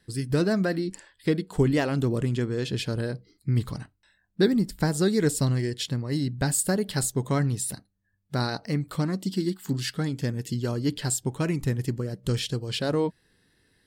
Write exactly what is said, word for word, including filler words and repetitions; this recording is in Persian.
توضیح دادم ولی خیلی کلی الان دوباره اینجا بهش اشاره میکنم. ببینید فضای رسانه‌های اجتماعی بستر کسب و کار نیستن و امکاناتی که یک فروشگاه اینترنتی یا یک کسب و کار اینترنتی باید داشته باشه رو